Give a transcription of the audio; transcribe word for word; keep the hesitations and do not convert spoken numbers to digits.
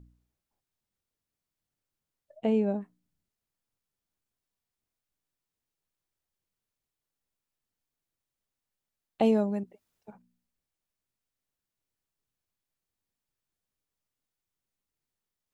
ايوه. ايوه بجد.